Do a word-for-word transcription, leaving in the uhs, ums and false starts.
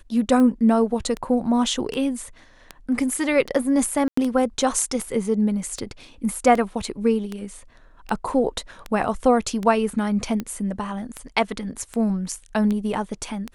You don't know what a court-martial is, and consider it as an assembly where justice is administered instead of what it really is, a court where authority weighs nine-tenths in the balance and evidence forms only the other tenth.